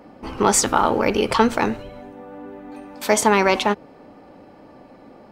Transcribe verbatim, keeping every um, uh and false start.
Most of all, where do you come from? First time I read Trump,